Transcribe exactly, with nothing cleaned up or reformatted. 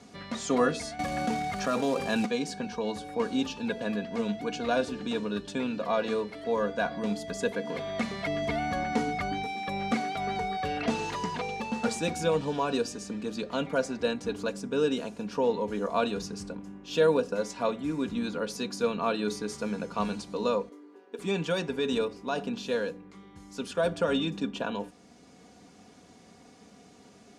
source, treble, and bass controls for each independent room, which allows you to be able to tune the audio for that room specifically. Our six-zone home audio system gives you unprecedented flexibility and control over your audio system. Share with us how you would use our six-zone audio system in the comments below. If you enjoyed the video, like and share it. Subscribe to our YouTube channel